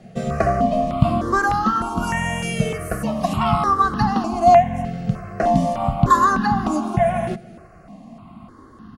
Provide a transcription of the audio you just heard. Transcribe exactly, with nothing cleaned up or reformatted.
but always somehow I made it. I made it.